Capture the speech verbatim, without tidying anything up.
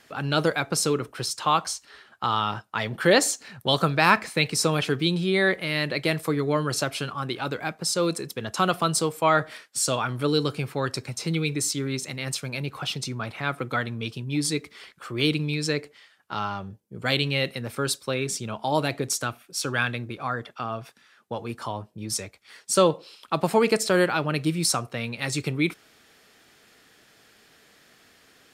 Another episode of Chris Talks. Uh, I am Chris. Welcome back. Thank you so much for being here. And again, for your warm reception on the other episodes. It's been a ton of fun so far. So I'm really looking forward to continuing this series and answering any questions you might have regarding making music, creating music, um, writing it in the first place, you know, all that good stuff surrounding the art of what we call music. So uh, before we get started, I want to give you something. As you can read